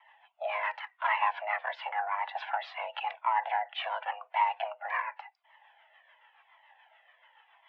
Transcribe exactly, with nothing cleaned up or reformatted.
Yet I have never seen the righteous forsaken or their children begging bread.